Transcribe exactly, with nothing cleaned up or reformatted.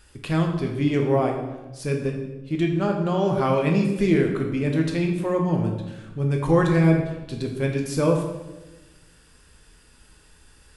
The Count de Villeroi said that he did not know how any fear could be entertained for a moment when the court had, to defend itself,